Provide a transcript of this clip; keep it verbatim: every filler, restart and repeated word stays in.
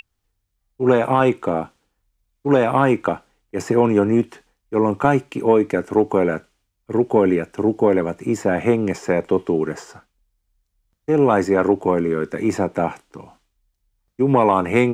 Tulee aikaa, tulee aika, ja se on jo nyt, jolloin kaikki oikeat rukoilijat, rukoilijat rukoilevat Isää hengessä ja totuudessa. Sellaisia rukoilijoita Isä tahtoo. Jumala on henki,